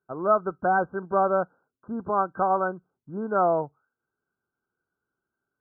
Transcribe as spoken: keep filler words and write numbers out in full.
I love the passion, brother. Keep on calling. You know